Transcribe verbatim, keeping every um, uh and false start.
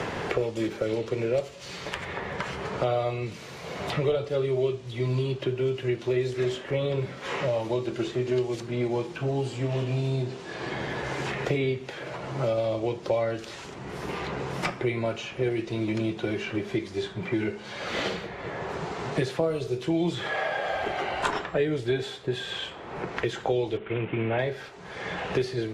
probably if I open it up. Um, I'm gonna tell you what you need to do to replace this screen, uh, what the procedure would be, what tools you would need, tape, uh, what part, pretty much everything you need to actually fix this computer. As far as the tools, I use this. This is called a painting knife. This is